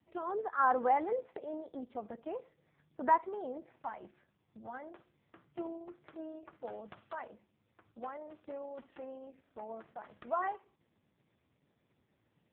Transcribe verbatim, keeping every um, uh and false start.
terms are valence in each of the case. So that means five. one, two, three, four, five. one, two, three, four, five. Why?